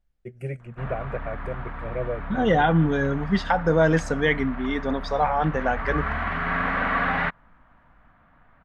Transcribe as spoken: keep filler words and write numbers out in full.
الجيل الجديد عندك على الجنب الكهرباء لا يا الكهرباء. عم، مفيش حد بقى لسه بيعجن بايده. انا بصراحه عندي العجان